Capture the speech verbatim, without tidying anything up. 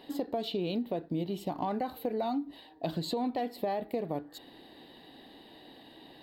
'n pasiënt wat mediese aandag verlang, 'n gesondheidswerker wat